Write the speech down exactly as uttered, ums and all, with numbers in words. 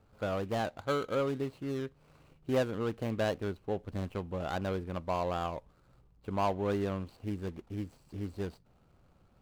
So he got hurt early this year. He hasn't really came back to his full potential, but I know he's going to ball out. Jamal Williams, he's a he's he's just